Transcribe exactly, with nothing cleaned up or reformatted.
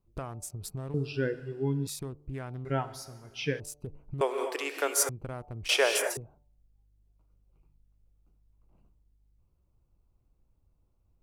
танцем снаружи от него несет пьяным рамсом отчасти, но внутри концентратом счастья.